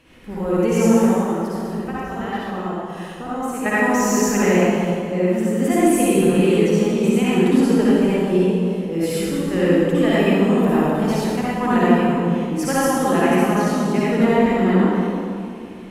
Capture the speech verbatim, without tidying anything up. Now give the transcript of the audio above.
pour des enfants, de patronage pendant ces vacances scolaires. Vous avez célébré le ministère le douze octobre dernier sur toute la Réunion, enfin, sur quatre points de la Réunion, les soixante ans de la restauration du diaconat permanent.